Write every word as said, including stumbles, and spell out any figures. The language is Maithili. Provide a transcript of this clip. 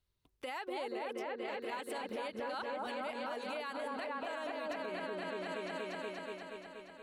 तैं भेल एकरा सँ भेंट कऽ मनमे अलगे आनंदक तरंग उठि गेल।